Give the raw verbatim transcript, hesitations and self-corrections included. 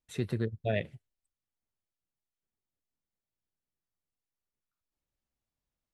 教えてください。